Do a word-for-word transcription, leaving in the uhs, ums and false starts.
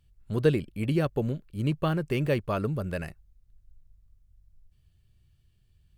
முதலில் இடியாப்பமும் இனிப்பான தேங்காய்ப் பாலும் வந்தன.